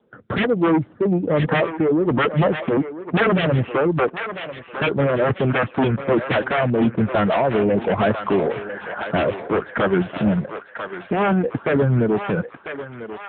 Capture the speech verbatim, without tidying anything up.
probably see and talk to a little bit next week. Not about on the show, but certainly on S M W and sports dot com, where you can find all the local high school uh, sports coverage in Southern Middle Tennessee.